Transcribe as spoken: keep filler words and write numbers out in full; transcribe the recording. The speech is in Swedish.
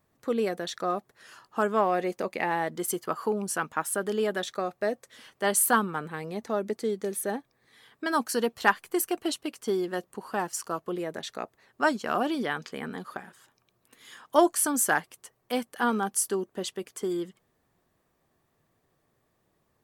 på ledarskap har varit och är det situationsanpassade ledarskapet, där sammanhanget har betydelse. Men också det praktiska perspektivet på chefskap och ledarskap. Vad gör egentligen en chef? Och som sagt, ett annat stort perspektiv